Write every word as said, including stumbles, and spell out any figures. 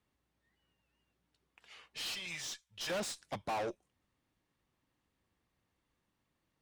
She's just about.